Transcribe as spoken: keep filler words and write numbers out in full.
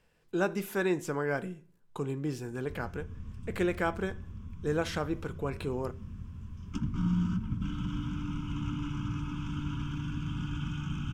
La differenza magari con il business delle capre è che le capre le lasciavi per qualche ora.